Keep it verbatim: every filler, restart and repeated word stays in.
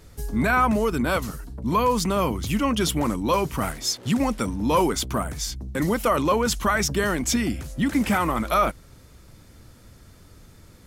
Now more than ever, Lowe's knows you don't just want a low price, you want the lowest price. And with our lowest price guarantee, you can count on us.